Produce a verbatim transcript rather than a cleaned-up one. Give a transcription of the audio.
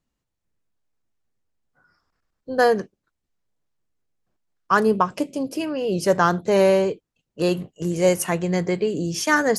근데 아니 마케팅 팀이 이제 나한테 얘- 이제 자기네들이 이 시안을